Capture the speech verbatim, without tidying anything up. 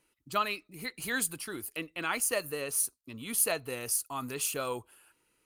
Johnny, here, here's the truth. And, and I said this, and you said this on this show